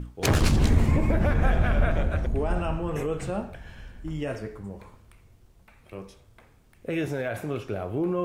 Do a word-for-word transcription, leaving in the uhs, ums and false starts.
Χουάν Αμόν Ρότσα ή Γιάτζεκ Μοχ? Ρότσα. Έχει συνεργαστεί με τον Σκλαβούνο.